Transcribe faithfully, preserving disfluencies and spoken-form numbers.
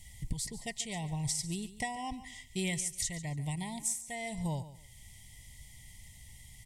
Posluchači, já vás vítám, je středa dvanáctého